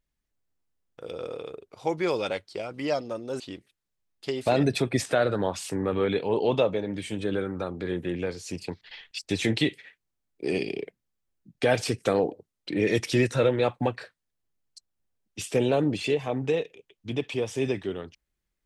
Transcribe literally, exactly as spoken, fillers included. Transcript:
Eee, hobi olarak ya. Bir yandan da Ben keyfi. de çok isterdim aslında böyle. O, o da benim düşüncelerimden biriydi ilerisi için. İşte çünkü e, gerçekten o e, etkili tarım yapmak istenilen bir şey. Hem de bir de piyasayı da görüyorsun.